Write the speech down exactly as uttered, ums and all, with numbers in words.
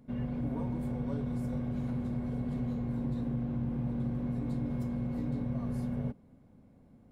working for what they said, engine, engine, engine, engine, engine, engine bus.